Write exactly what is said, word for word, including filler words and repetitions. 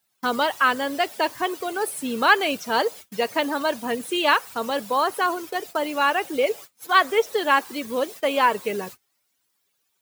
हमर आनन्दक तखन कोनो सीमा नहि छल जखन हमर भनसिया हमर बॉस आ हुनकर परिवारक लेल स्वादिष्ट रात्रिभोज तैयार केलक।